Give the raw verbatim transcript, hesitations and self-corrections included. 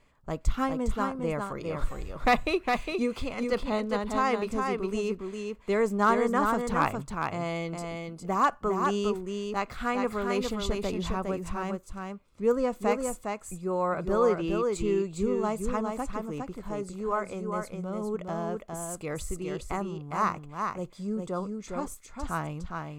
Like time like is time not, is there, not for there for you, right? right? You can't you depend, can't on, depend time on because time you believe, you believe there is not, there is enough, not of enough of time. And, and that belief, that, belief, that kind that of relationship, relationship that you have, that with, you time, have with time really affects, really affects your ability, your ability to utilize, to time, utilize effectively time effectively because you are in, you are this, in mode this mode of scarcity, scarcity and lack. And lack. Like you like don't you trust, trust time. time.